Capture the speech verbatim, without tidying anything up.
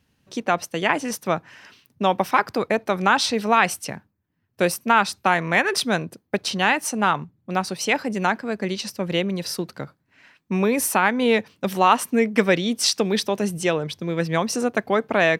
какие-то обстоятельства, но по факту это в нашей власти. То есть наш тайм-менеджмент подчиняется нам. У нас у всех одинаковое количество времени в сутках. Мы сами властны говорить, что мы что-то сделаем, что мы возьмемся за такой проект,